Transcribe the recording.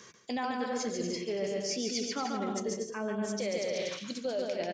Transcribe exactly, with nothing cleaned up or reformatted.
Another resident here sees prominence as Alan Stead, woodworker.